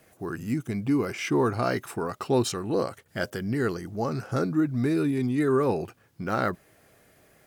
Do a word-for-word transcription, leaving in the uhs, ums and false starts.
where you can do a short hike for a closer look at the nearly one hundred million year old Niobrara.